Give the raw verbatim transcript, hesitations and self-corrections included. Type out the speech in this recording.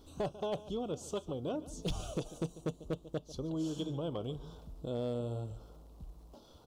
You want to suck my nuts? It's the only way you're getting my money. Uh...